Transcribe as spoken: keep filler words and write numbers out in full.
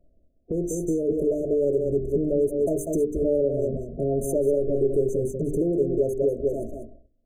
Each field collaborated between those tested on several publications, including Just Get Wet.